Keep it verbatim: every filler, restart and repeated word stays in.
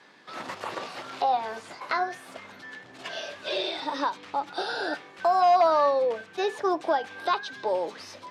Airs house. Oh, this looks like vegetables.